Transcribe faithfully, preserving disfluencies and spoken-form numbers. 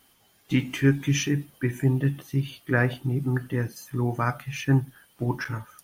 Die türkische befindet sich gleich neben der slowakischen Botschaft.